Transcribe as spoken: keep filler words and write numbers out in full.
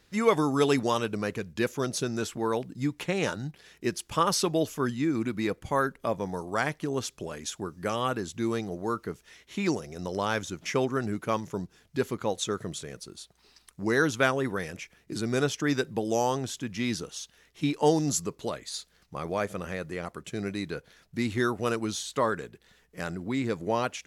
If you ever really wanted to make a difference in this world, you can. It's possible for you to be a part of a miraculous place where God is doing a work of healing in the lives of children who come from difficult circumstances. Wears Valley Ranch is a ministry that belongs to Jesus. He owns the place. My wife and I had the opportunity to be here when it was started, and we have watched